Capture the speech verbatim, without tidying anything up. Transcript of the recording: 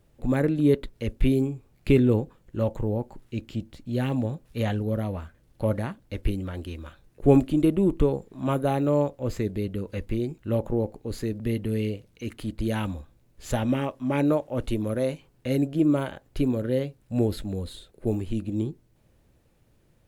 Kumar liet e piny kelo lokruok e kit yamo e alworawa koda e piny mangima. Kuom kinde duto ma dhano osebedo e piny, lokruok osebedo e, e kit yamo. Sama mano otimore, en gima timore mos mos kuom higni